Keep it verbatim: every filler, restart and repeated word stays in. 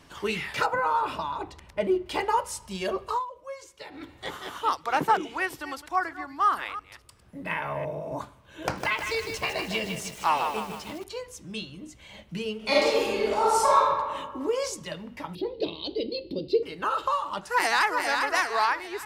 We cover our heart, and he cannot steal our wisdom. Huh, but I thought wisdom was part of your mind. No, that's intelligence. Oh. Intelligence means being able or smart. Wisdom comes from God, and he puts it in our heart. Hey, I remember that, Ron.